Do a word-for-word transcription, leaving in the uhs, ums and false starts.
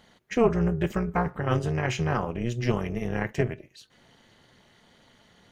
Children of different backgrounds and nationalities join in activities.